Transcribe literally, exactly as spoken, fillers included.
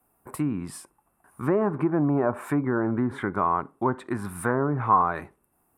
They have given me a figure in this regard which is very high.